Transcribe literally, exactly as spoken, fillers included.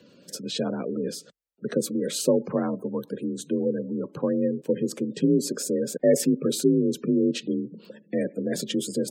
to the shout-out list because we are so proud of the work that he is doing, and we are praying for his continued success as he pursues his P H D at the Massachusetts